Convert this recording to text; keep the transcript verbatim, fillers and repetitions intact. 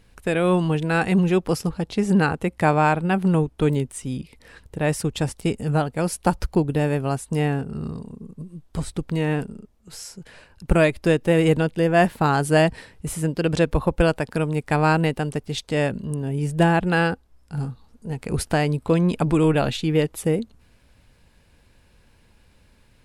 kterou možná i můžou posluchači znát, je kavárna v Noutonicích, která je součástí velkého statku, kde vy vlastně postupně projektujete jednotlivé fáze. Jestli jsem to dobře pochopila, tak kromě kavárny je tam teď ještě jízdárna, nějaké ustájení koní a budou další věci.